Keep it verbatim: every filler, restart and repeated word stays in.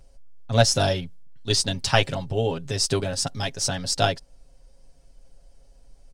unless they listen and take it on board, they're still going to make the same mistakes.